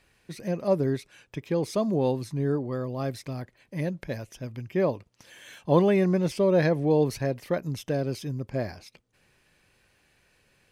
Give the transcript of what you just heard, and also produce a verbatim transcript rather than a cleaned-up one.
and others to kill some wolves near where livestock and pets have been killed. Only in Minnesota have wolves had threatened status in the past.